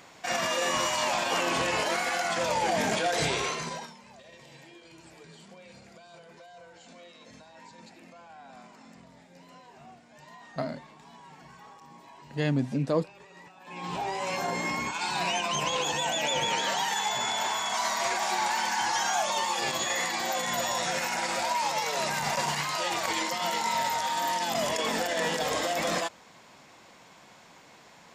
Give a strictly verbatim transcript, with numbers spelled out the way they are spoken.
جامد. انت قلت